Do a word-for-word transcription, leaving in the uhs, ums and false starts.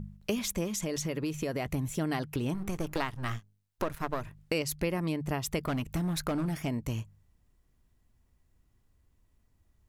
Este es el servicio de atención al cliente de Klarna. Por favor, espera mientras te conectamos con un agente.